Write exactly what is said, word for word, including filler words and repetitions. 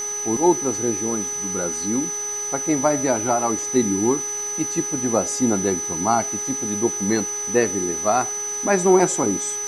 por outras regiões do Brasil, para quem vai viajar ao exterior, que tipo de vacina deve tomar, que tipo de documento deve levar, mas não é só isso.